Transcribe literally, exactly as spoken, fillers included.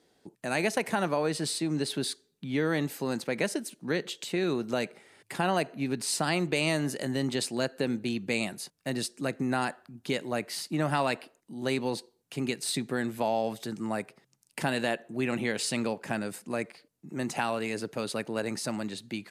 And I guess I kind of always assumed this was your influence, but I guess it's Rich too. Like, kind of like you would sign bands and then just let them be bands and just like not get like, you know how like labels can get super involved and like kind of that we don't hear a single kind of like mentality as opposed to like letting someone just be